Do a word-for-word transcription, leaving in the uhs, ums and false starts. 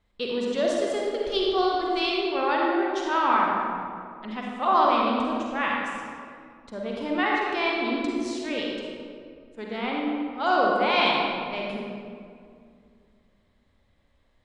It was just as if the people within were under a charm, and had fallen into a trance, till they came out again into the street. For then, oh then, they